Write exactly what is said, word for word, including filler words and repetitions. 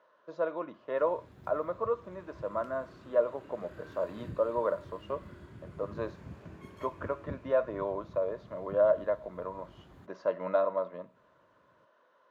Es algo ligero, a lo mejor los fines de semana sí algo como pesadito, algo grasoso. Entonces, yo creo que el día de hoy, ¿sabes? Me voy a ir a comer unos, desayunar más bien,